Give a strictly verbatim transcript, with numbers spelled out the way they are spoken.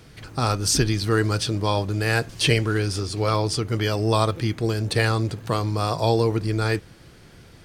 Uh, the city's very much involved in that. Chamber is as well. So there's going to be a lot of people in town from uh, all over the United